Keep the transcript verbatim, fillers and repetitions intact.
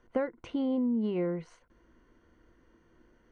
thirteen years.